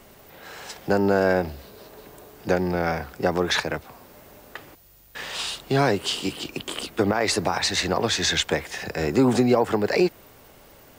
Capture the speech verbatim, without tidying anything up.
Dan, uh, dan uh, ja, word ik scherp. Ja, ik, ik, ik, bij mij is de basis in alles is respect. Uh, die hoeft er niet overal met één.